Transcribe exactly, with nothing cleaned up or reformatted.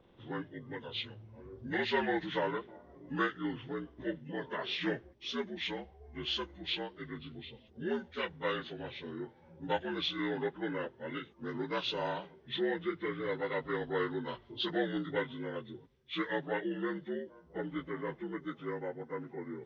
je vois une augmentation. Non seulement tout ça, mais je vois une augmentation. cinq pour cent, de sept pour cent et de dix pour cent. Mon cap bas information, je ne sais pas si l'autre l'on a parlé, mais l'on a ça, je suis directeur général, je ne vais pas employer l'on a. Ce n'est pas le monde qui va dire dans la radio. C'est emploi ou même tout, comme directeur général, tout mettre des clients par rapport à Nicolas.